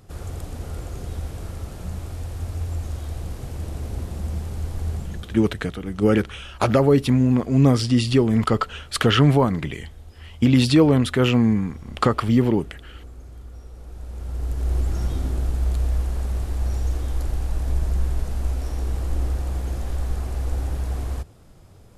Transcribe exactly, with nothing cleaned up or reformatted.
Патриоты, которые говорят, а давайте мы у нас здесь сделаем, как, скажем, в Англии. Или сделаем, скажем, как в Европе.